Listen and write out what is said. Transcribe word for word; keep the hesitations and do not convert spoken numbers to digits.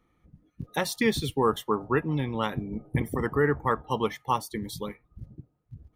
Astius's works were written in Latin and for the greater part published posthumously.